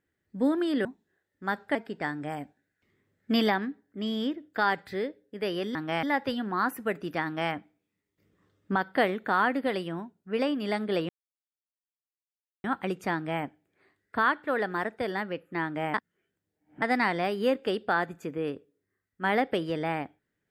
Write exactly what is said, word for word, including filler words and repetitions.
பூமியிலும் மக்களாக்கிட்டாங்க. நிலம், நீர், காற்று இதை எல்லாம் எல்லாத்தையும் மாசுபடுத்திட்டாங்க. மக்கள் காடுகளையும் விளை நிலங்களையும் அழிச்சாங்க. காட்டில் உள்ள மரத்தை எல்லாம் வெட்டினாங்க. அதனால இயற்கை பாதிச்சுது. மழை பெய்யல.